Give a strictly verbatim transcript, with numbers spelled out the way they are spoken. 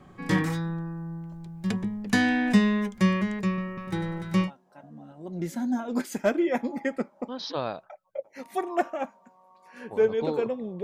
Makan malam di sana aku seharian gitu. Masa? Pernah. Wah, Dan itu aku kadang